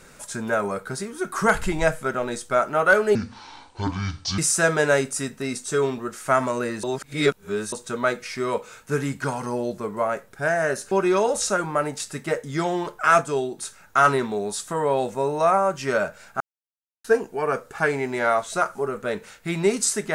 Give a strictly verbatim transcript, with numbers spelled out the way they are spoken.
to Noah, because it was a cracking effort on his part. Not only had he disseminated these two hundred families to make sure that he got all the right pairs, but he also managed to get young adult animals for all the larger. And think what a pain in the arse that would have been. He needs to get